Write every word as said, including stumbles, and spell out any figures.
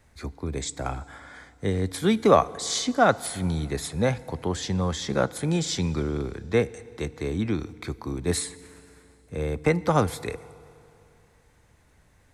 曲でした。えー、続いてはしがつにですね、今年のしがつにシングルで出ている曲です。えー、ペントハウスで